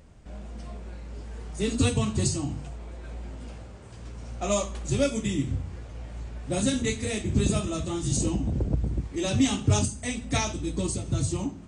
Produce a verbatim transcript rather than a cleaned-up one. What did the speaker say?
C'est une très bonne question. Alors, je vais vous dire, dans un décret du président de la transition, il a mis en place un cadre de concertation